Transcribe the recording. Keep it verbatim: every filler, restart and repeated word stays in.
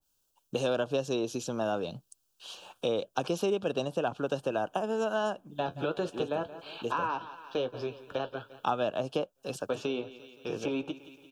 De geografía sí, sí se me da bien. Eh, ¿a qué serie pertenece la flota estelar? Ah, ah, ah, La ah, flota listo, estelar. listo. Ah, sí, pues sí, claro. A ver, es que, exacto. Pues sí, Sí, sí, sí. sí, ti-